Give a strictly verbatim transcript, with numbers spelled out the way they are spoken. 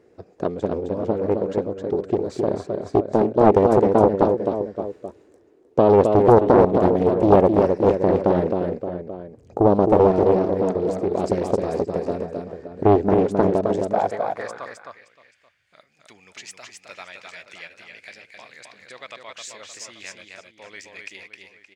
tämmöisen huumausainerikoksen tutkinnassa. Ja sitten laiteetselin kautta paljastuu juttuja, mitä me ei tiedä, ehkä jotain kuvamateriaalia mahdollisesti aseista tai sitten tämän ryhmän jostain tämmöisistä tunnuksista. Tätä me ei tosiaan tiedetä, mikä se paljastui. Joka tapauksessa johti siihen, että poliisi teki